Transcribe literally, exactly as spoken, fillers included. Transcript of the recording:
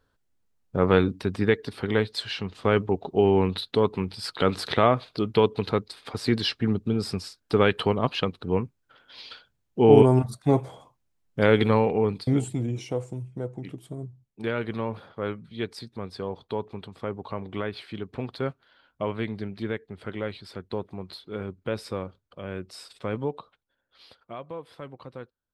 Ja, weil der direkte Vergleich zwischen Freiburg und Dortmund ist ganz klar. D- Dortmund hat fast jedes Spiel mit mindestens drei Toren Abstand gewonnen. Oh, Und dann ist knapp. ja, genau, und Wir müssen die schaffen, mehr Punkte zu haben. ja, genau, weil jetzt sieht man es ja auch, Dortmund und Freiburg haben gleich viele Punkte, aber wegen dem direkten Vergleich ist halt Dortmund äh, besser als Freiburg. Aber Freiburg hat halt